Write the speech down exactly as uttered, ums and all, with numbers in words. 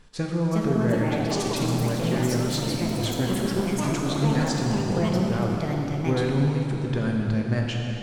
Several other rare tests seemed like curiosities in the spread of truth, which was inestimable about the value, were it only for the diamond I mentioned.